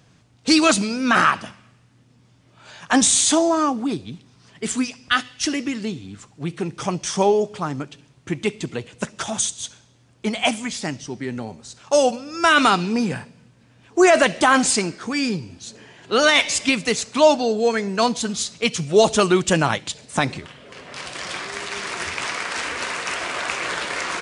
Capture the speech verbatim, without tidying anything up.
He was mad. And so are we if we actually believe we can control climate predictably. The costs in every sense will be enormous. Oh, mamma mia! We are the dancing queens. Let's give this global warming nonsense its Waterloo tonight. Thank you.